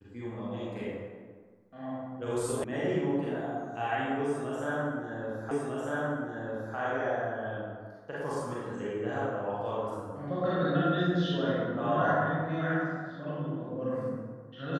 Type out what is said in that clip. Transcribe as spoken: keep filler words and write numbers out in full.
فيهم او ايا كان. لو السؤال مالي ممكن اعين جزء مثلا في جزء مثلا في حاجه تحفظ قيمتها زي ذهب او عقار مثلا. هفكر بدماغ بيزنس شويه، اللي هو اه. هتكلم فيه واحد استثمارات متكبره منه، مش هندخل